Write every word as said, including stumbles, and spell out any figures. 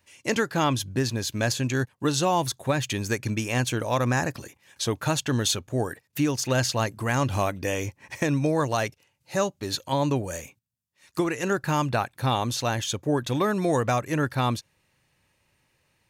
Intercom's Business Messenger resolves questions that can be answered automatically, so customer support feels less like Groundhog Day and more like help is on the way. Go to intercom dot com slash support to learn more about Intercom's